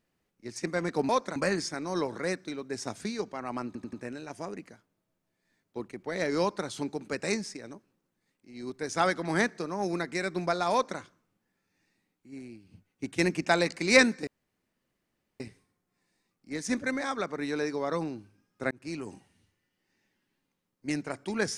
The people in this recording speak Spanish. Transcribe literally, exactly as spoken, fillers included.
Y él siempre me conversa, ¿no? Los retos y los desafíos para mantener la fábrica. Porque pues hay otras, son competencias, ¿no? Y usted sabe cómo es esto, ¿no? Una quiere tumbar la otra. Y, y quieren quitarle el cliente. Y él siempre me habla, pero yo le digo, varón, tranquilo. Mientras tú le